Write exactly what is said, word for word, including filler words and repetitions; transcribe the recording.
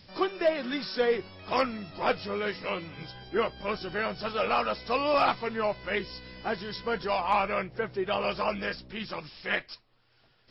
Couldn't they at least say, "Congratulations! Your perseverance has allowed us to laugh in your face as you spent your hard-earned fifty dollars on this piece of shit"?